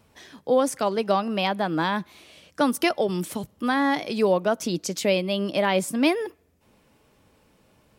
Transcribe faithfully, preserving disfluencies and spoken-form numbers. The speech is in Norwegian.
og skal i gang med denne ganske omfattende yoga teacher training reisen min.